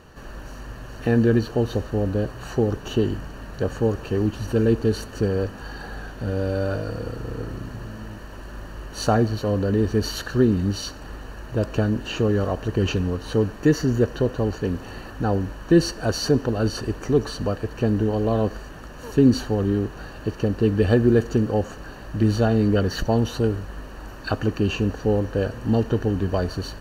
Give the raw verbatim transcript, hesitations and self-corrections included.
and there is also for the four K, the four K, which is the latest uh, uh, sizes or the latest screens that can show your application mode. So this is the total thing. Now this, as simple as it looks, but it can do a lot of things for you. It can take the heavy lifting of designing a responsive application for the multiple devices.